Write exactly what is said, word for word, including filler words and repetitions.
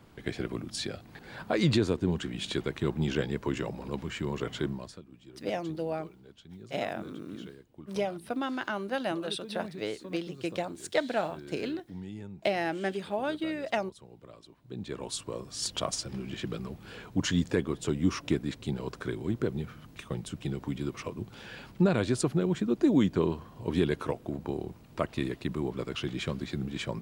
jakaś rewolucja. A idzie za tym oczywiście takie obniżenie poziomu, no bo siłą rzeczy massa ludzi ändå, eh, jämför man med andra länder så tror jag att vi, vi ligger ganska bra till. Eh, men vi har ju en... Będzie rosła z czasem, ludzie się będą uczyli tego, co już kiedyś kino odkryło i pewnie w końcu kino pójdzie do przodu. Na razie cofnęło się do tyłu i to o wiele kroków, bo takie, jakie było w latach sześćdziesiątych, siedemdziesiątych